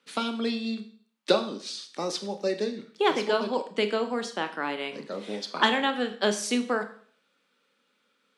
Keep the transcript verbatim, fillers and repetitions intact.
family does. That's what they do. Yeah, That's they go they, ho- they go horseback riding. They go horseback. I don't have a, a super